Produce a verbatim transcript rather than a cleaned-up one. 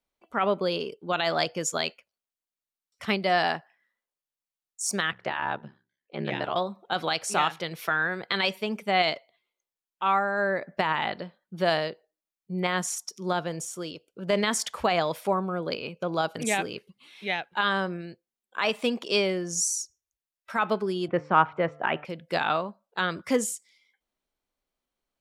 probably what I like is like kind of smack dab in the yeah. middle of like soft yeah. and firm. And I think that our bed, the Nest Love and Sleep, the Nest Quail, formerly the Love and yep. Sleep, yep. um, I think is probably the softest I could go. Um, 'cause